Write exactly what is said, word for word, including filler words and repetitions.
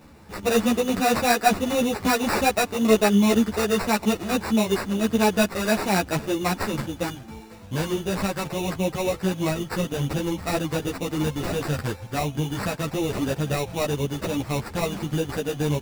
პრეზიდენტი სააკაშვილის თავის საპატიმროდან მორიგტოზე საქვეყნოც მოვისმინეთ, რა დაწერა სააკაშვილმა ქსელიდან. მომინდა საქართველოს მოქალაქეებმა იცოდნენ მთელი მყარი გადაწყვეტილების შესახებ, დაუბრუნდით საქართველოში, რათა დაუხმარებოდით ჩემ ხალხს თავისუფლებისა და დემოკრატიის